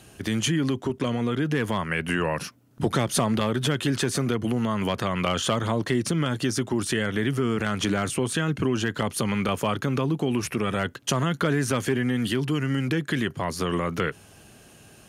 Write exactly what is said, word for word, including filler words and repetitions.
yedinci yılı kutlamaları devam ediyor. Bu kapsamda Arıcak ilçesinde bulunan vatandaşlar, halk eğitim merkezi kursiyerleri ve öğrenciler sosyal proje kapsamında farkındalık oluşturarak Çanakkale Zaferi'nin yıl dönümünde klip hazırladı.